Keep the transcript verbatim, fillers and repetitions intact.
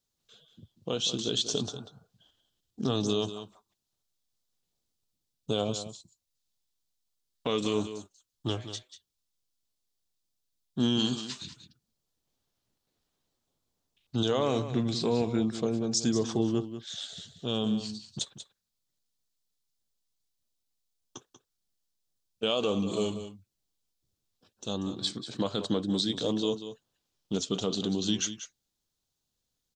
War ich sechzehn. Also, ja, also, ja. Mhm. Ja, du bist auch auf jeden Fall ein ganz lieber Vogel. Ähm, ja, dann, ähm, dann, ich, ich mache jetzt mal die Musik an so. Und jetzt wird halt so die Musik